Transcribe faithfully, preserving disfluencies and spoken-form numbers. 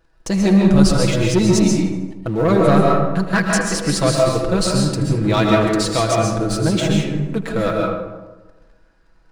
To him impersonation is easy, and moreover, an act is precisely the person to whom the idea of disguise and impersonation would occur.